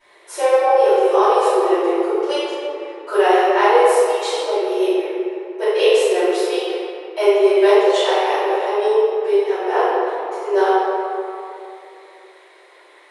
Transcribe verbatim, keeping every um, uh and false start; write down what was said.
Ceremony of the audience would have been complete. Could I have added speech to my behavior? But apes never speak, and the advantage I had of having been a man did not